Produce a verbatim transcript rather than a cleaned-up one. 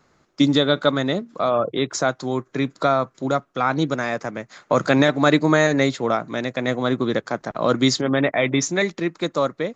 तीन जगह का मैंने अ, एक साथ वो ट्रिप का पूरा प्लान ही बनाया था मैं। और कन्याकुमारी को मैं नहीं छोड़ा, मैंने कन्याकुमारी को भी रखा था। और बीच में मैंने एडिशनल ट्रिप के तौर पे